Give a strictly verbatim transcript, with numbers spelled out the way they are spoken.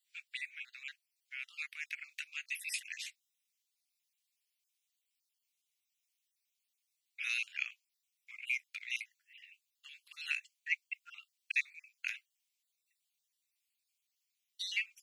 Bien, Mardugan, pero tú me puedes preguntar más difíciles. Claro, correcto, bien. Vamos con la séptima pregunta. ¿Quién